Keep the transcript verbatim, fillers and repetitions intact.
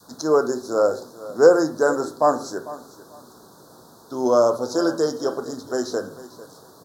secure this uh, very generous sponsorship to uh, facilitate your participation